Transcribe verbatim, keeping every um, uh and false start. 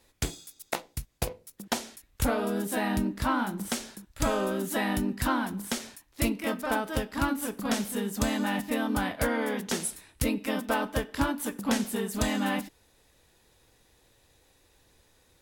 Pros and cons, pros and cons. Think about the consequences when I feel my urges. Think about the consequences when I